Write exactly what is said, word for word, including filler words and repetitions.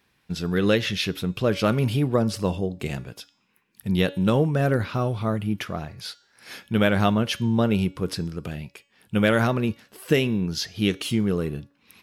and relationships and pleasures. I mean, he runs the whole gambit. And yet, no matter how hard he tries, no matter how much money he puts into the bank, no matter how many things he accumulated,